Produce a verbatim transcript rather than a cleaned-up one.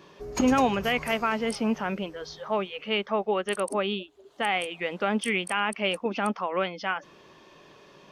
平常我们在开发一些新产品的时候，也可以透过这个会议，在远端距离，大家可以互相讨论一下。